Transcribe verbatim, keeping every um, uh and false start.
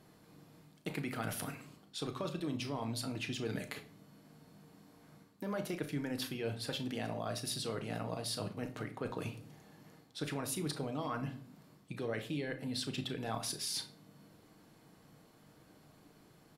it can be kind of fun. So because we're doing drums, I'm going to choose rhythmic. It might take a few minutes for your session to be analyzed. This is already analyzed, so it went pretty quickly. So if you want to see what's going on, you go right here and you switch it to analysis.